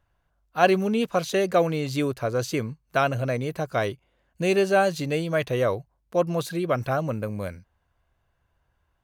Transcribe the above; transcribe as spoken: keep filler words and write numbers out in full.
आरिमुनि फारसे गावनि जिउ थाजासिम दान होनायनि थाखाय नैरोजा जिनै मायथाइयाव पद्मश्री बान्था मोनदोंमोन।